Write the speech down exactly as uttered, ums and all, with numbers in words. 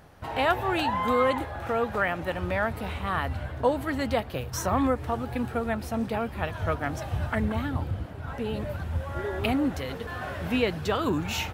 Every good program that America had over the decades, some Republican programs, some Democratic programs, are now being ended via DOGE.